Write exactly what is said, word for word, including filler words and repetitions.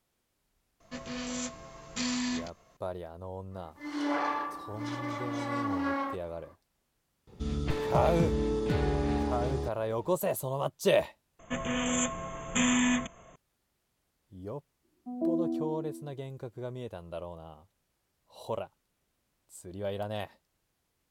やっぱりあの女、とんでもねえもん売ってやがる。買う買うからよこせ、そのマッチ。よっぽど強烈な幻覚が見えたんだろうな。ほら、釣りはいらねえ。